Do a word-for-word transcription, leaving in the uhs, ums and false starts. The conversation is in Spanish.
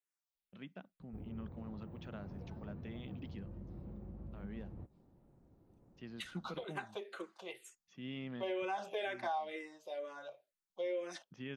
Rita, pum, y nos comemos a cucharadas el chocolate líquido, la bebida. Sí, eso es súper común. Chocolate con queso. Sí, me, Huevonas de la cabeza, mano. Huevonas. sí,